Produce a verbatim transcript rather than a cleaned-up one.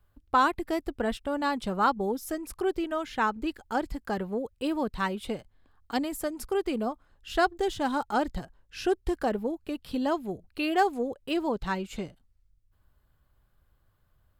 પાઠગત પ્રશ્નોના જવાબો સંસ્કૃતિનો શાબ્દિક અર્થ કરવું એવો થાય છે અને સંસ્કૃતિનો શબ્દશઃ અર્થ શુદ્ધ કરવું કે ખીલવવું કેળવવું એવો થાય છે.